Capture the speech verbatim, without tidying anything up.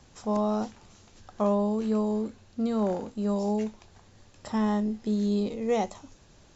for all you know you can be right.